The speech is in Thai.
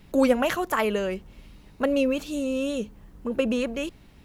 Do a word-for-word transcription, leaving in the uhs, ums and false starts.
กูยังไม่เข้าใจเลยมันมีวิธีมึงไปบีฟดิ